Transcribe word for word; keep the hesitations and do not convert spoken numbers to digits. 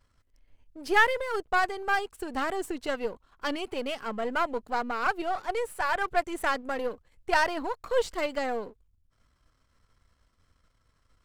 જ્યારે મેં ઉત્પાદનમાં એક સુધારો સૂચવ્યો અને તેને અમલમાં મૂકવામાં આવ્યો અને સારો પ્રતિસાદ મળ્યો, ત્યારે હું ખુશ થઈ ગયો.